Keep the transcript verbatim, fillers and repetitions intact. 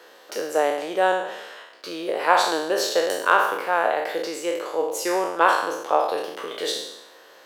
in seinen Liedern die herrschenden Missstände in Afrika, er kritisiert Korruption, Machtmissbrauch durch die politischen